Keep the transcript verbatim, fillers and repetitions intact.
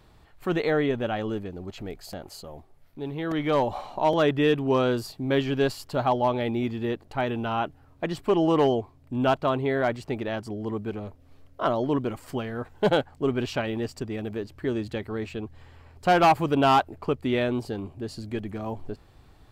for the area that I live in, which makes sense. So then here we go. All I did was measure this to how long I needed it, tied a knot. I just put a little nut on here. I just think it adds a little bit of, I don't know, a little bit of flair, a little bit of shininess to the end of it. It's purely as decoration. Tied it off with a knot, clip the ends, and this is good to go.